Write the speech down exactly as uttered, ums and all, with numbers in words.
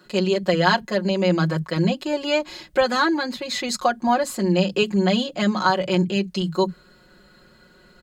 के लिए तैयार करने में मदद करने के लिए प्रधानमंत्री श्री स्कॉट मॉरिसन ने एक नई एम आर एन ए टीकों